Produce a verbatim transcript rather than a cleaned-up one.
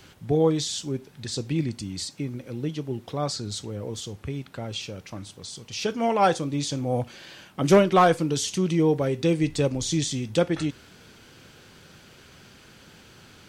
Boys with disabilities in eligible classes were also paid cash uh, transfers. So to shed more light on this and more, I'm joined live in the studio by David uh, Musisi, Deputy